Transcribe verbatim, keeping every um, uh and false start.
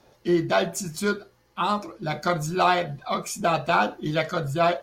et d'altitude entre la cordillère occidentale et la cordillère